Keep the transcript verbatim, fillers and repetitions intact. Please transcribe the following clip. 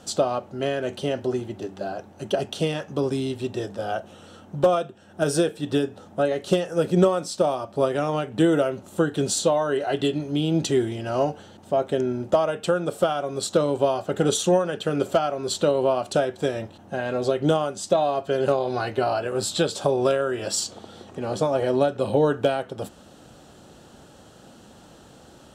Stop, man, I can't believe you did that. I, I can't believe you did that. Bud, as if you did, like, I can't, like, non-stop. Like, I'm like, dude, I'm freaking sorry. I didn't mean to, you know? Fucking thought I turned the fat on the stove off. I could have sworn I turned the fat on the stove off type thing. And it was like non-stop, and oh my god, it was just hilarious. You know, it's not like I led the horde back to the